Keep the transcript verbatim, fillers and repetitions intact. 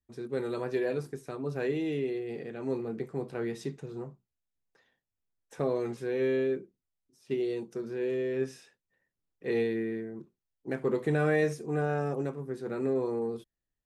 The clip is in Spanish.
Entonces, bueno, la mayoría de los que estábamos ahí eh, éramos más bien como traviesitos, ¿no? Entonces, sí, entonces, eh, me acuerdo que una vez una, una profesora nos